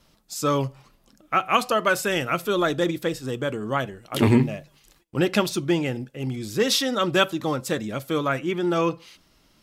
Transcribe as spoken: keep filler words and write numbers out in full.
So I, I'll start by saying I feel like Babyface is a better writer. I'll give mm-hmm. him that. When it comes to being a, a musician, I'm definitely going Teddy. I feel like even though